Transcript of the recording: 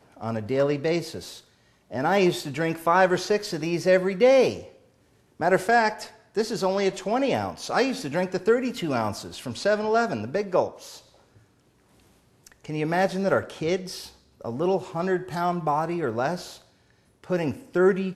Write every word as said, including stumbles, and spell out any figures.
on a daily basis. And I used to drink five or six of these every day. Matter of fact, this is only a twenty ounce. I used to drink the thirty-two ounces from seven eleven, the big gulps. Can you imagine that our kids, a little hundred pound body or less, putting thirty